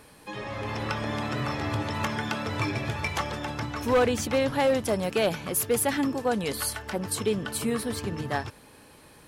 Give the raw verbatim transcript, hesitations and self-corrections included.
구월 이십일 화요일 저녁에 에스비에스 한국어 뉴스 간추린 주요 소식입니다.